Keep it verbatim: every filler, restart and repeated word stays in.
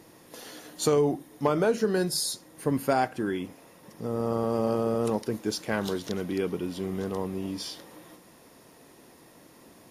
So my measurements from factory, uh, I don't think this camera is going to be able to zoom in on these.